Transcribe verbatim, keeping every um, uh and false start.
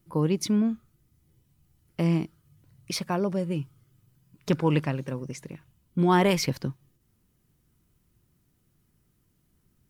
κορίτσι μου, ε, είσαι καλό παιδί και πολύ καλή τραγουδίστρια. Μου αρέσει αυτό.